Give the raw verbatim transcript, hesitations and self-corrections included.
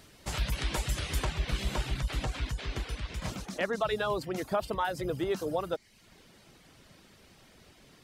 Everybody knows when you're customizing a vehicle, one of the